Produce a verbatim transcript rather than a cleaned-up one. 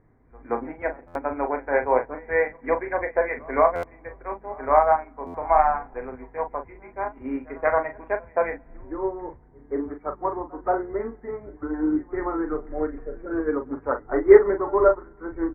los niños se están dando cuenta de todo eso. Entonces, yo opino que está bien, que lo hagan sin destrozo, que lo hagan con toma de los liceos pacíficas y que se hagan escuchar, está bien. Yo en desacuerdo totalmente del tema de las movilizaciones de los muchachos. Ayer me tocó la presencia